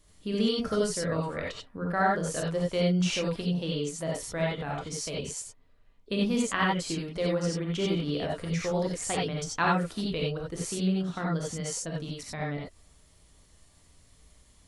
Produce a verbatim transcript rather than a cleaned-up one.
He leaned closer over it, regardless of the thin, choking haze that spread about his face. In his attitude there was a rigidity of controlled excitement out of keeping with the seeming harmlessness of the experiment.